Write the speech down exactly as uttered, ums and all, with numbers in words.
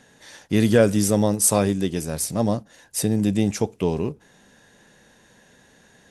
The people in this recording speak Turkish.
Yeri geldiği zaman sahilde gezersin ama senin dediğin çok doğru.